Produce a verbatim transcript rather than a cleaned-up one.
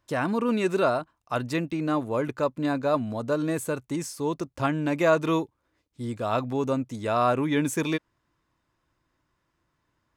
Cameron ಎದುರ Argentina world ಕಪ್ನ್ಯಾಗ ಮೊದಲ್ನೇ ಸರ್ತಿ ಸೋತ್ ಥಣ್ಣಗೇ ಆದ್ರು, ಹೀಗ್ ಆಗ್ಭೌದಂತ ಯಾರೂ ಎಣಸಿರ್ಲಿಲ್ಲಾ.